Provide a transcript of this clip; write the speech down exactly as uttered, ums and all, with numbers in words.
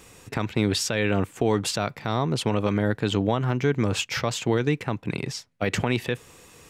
The company was cited on Forbes dot com as one of America's one hundred most trustworthy companies. By twenty fifteen,